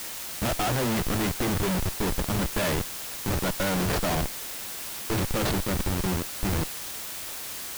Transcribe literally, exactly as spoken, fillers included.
I know you've really been doing this before, but on the day, with that early start, was the first impression, you know,